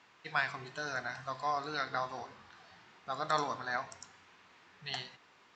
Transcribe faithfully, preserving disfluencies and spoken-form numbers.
ที่ My Computer นะเราก็เลือกดาวน์โหลดเราก็ดาวน์โหลดมาแล้วนี่